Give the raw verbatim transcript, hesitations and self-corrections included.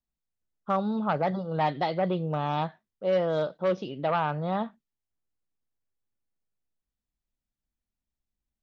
Không, hỏi gia đình là đại gia đình mà. Bây giờ thôi chị đáp án nhá.